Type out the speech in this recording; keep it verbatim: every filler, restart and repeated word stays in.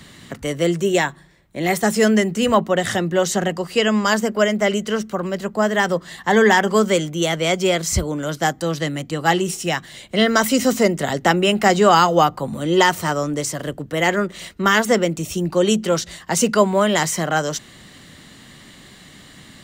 Parte del día. En la estación de Entrimo, por ejemplo, se recogieron más de cuarenta litros por metro cuadrado a lo largo del día de ayer, según los datos de Meteo Galicia. En el macizo central también cayó agua, como en Laza, donde se recuperaron más de veinticinco litros, así como en las Serrados.